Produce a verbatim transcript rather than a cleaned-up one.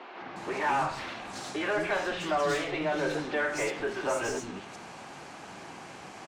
We have either transition or anything under the staircase. This is under the